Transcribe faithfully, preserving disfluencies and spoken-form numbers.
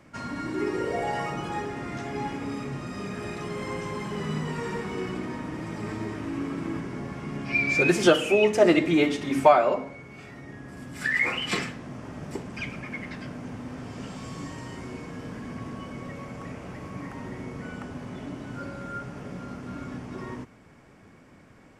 So this is a full ten eighty p H D file.